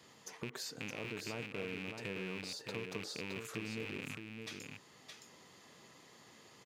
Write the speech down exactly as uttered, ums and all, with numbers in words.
Books and other library materials totals over three million.